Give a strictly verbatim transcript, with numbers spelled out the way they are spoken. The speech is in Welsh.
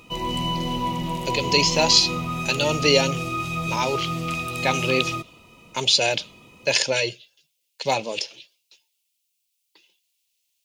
Y gymdeithas, yno yn fuan, mawr, ganrif, amser, dechrau, cyfarfod.